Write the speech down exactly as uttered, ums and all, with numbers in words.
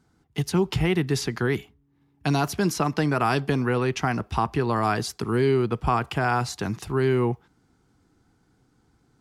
it's okay to disagree. And that's been something that I've been really trying to popularize through the podcast and through